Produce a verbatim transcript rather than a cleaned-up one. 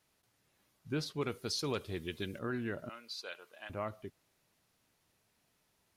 This would have facilitated an earlier onset of Antarctic.